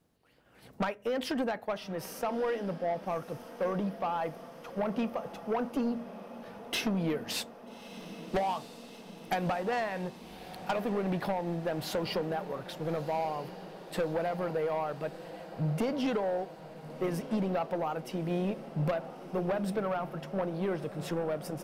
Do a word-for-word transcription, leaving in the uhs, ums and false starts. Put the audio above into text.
My answer to that question is somewhere in the ballpark of thirty-five, twenty-five, twenty-two years. Long. And by then, I don't think we're going to be calling them social networks. We're going to evolve to whatever they are. But digital is eating up a lot of T V, but the web's been around for twenty years, the consumer web, since